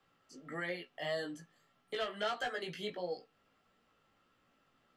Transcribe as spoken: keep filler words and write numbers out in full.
great, and, you know, not that many people